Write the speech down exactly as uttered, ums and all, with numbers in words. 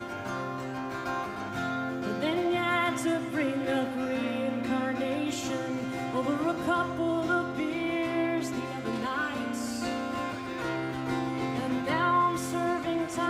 But then you had to bring up reincarnation over a couple of beers the other nights. And now I'm serving time.